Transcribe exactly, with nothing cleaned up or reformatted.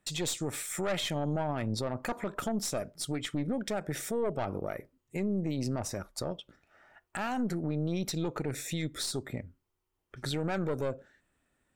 to just refresh our minds on a couple of concepts which we've looked at before, by the way, in these Masertot, and we need to look at a few Psukim. Because remember, the